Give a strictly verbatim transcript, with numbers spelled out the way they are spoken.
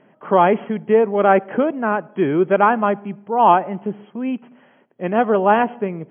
Christ, who did what I could not do, that I might be brought into sweet and everlasting